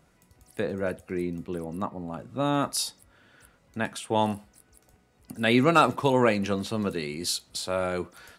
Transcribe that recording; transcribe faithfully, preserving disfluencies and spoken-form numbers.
bit of red, green, blue on that one like that. Next one. Now you run out of colour range on some of these, so